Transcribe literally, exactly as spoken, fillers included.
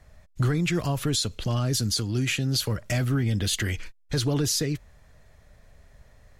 Grainger offers supplies and solutions for every industry, as well as safe